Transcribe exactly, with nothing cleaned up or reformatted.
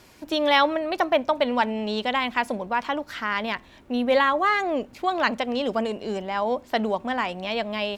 จริงแล้วมันไม่จำเป็นต้องเป็นวันนี้ก็ได้นะคะสมมติว่าถ้าลูกค้าเนี่ยมีเวลาว่างช่วงหลังจากนี้หรือวันอื่นๆแล้วสะดวกเมื่อไหร่อย่างเงี้ยยังไง